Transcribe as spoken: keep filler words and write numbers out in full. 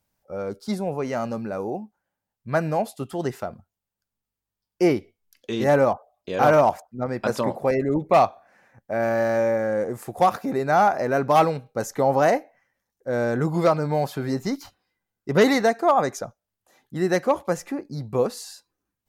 euh, qu'ils ont envoyé un homme là-haut. Maintenant, c'est au tour des femmes. Et, et, et alors, et alors, alors Non, mais parce Attends. que croyez-le ou pas, il euh, faut croire qu'Elena, elle a le bras long. Parce qu'en vrai, euh, le gouvernement soviétique, eh ben, il est d'accord avec ça. Il est d'accord parce qu'il bosse